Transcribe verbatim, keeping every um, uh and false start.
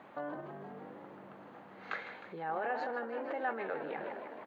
Y ahora solamente la melodía.